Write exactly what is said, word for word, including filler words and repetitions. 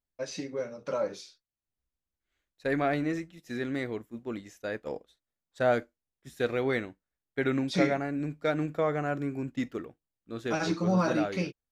Así, bueno, otra vez. O sea, imagínese que usted es el mejor futbolista de todos. O sea, que usted es re bueno, pero nunca Sí, gana, nunca, nunca va a ganar ningún título. No sé, así por como cosas de la Harry vida. Kane.